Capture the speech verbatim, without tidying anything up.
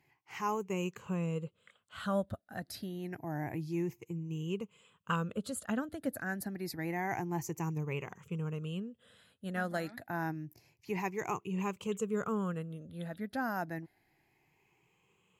how they could help a teen or a youth in need. Um, it just, I don't think it's on somebody's radar unless it's on the radar, if you know what I mean. You know, mm-hmm. like um, if you have your own, you have kids of your own and you, you have your job and